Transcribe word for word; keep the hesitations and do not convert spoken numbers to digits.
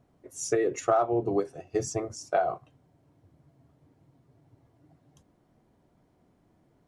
Say it traveled with a hissing sound.